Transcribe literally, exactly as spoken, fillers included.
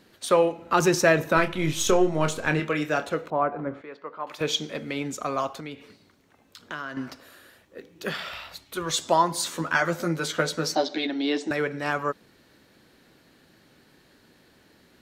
So, as I said, thank you so much to anybody that took part in the Facebook competition. It means a lot to me. And it, the response from everything this Christmas has been amazing. I would never